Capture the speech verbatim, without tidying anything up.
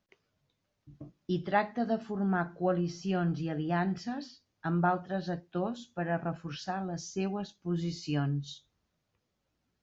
I tracta de formar coalicions i aliances amb altres actors per a reforçar les seues posicions.